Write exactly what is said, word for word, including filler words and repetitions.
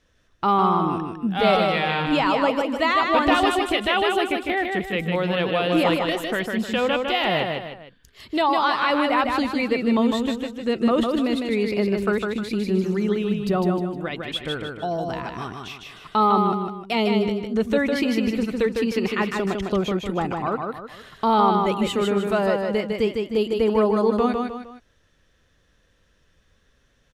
Um, that, oh, yeah. yeah, yeah, like, like that but one. But that was, was, a, that that was like a character thing more than it was yeah. like yeah. this person showed up dead. No, no I, I, would I would absolutely agree that most of the, the, most of the mysteries in the first two seasons really don't register all that much. Um, and the third season, because the third season had so much closer to an arc, um, that you sort of, uh, that they, they, they were a little bit